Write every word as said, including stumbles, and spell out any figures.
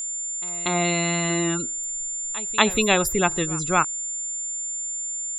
Um, I think I, think I was still after this drug.